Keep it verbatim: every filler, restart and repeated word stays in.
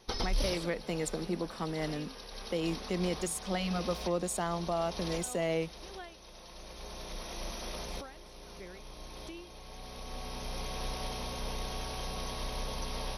My favorite thing is when people come in and they give me a disclaimer before the sound bath and they say, like French, very deep.